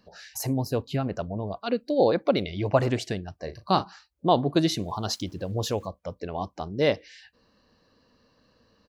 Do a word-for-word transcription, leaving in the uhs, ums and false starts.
専門性を極めたものがあると、やっぱりね、呼ばれる人になったりとか、まあ僕自身も話聞いてて面白かったっていうのはあったんで、